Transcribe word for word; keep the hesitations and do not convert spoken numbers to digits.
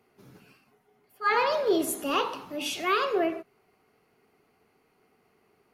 Following his death, a shrine was